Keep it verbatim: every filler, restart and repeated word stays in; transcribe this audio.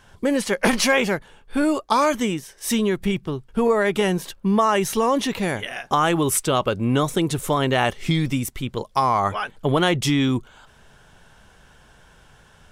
Minister, traitor, who are these senior people who are against my Sláintecare? Yeah. I will stop at nothing to find out who these people are. What? And when I do,